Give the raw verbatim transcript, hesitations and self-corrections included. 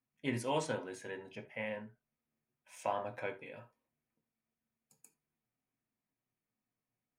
It is also listed in the Japan Pharmacopoeia.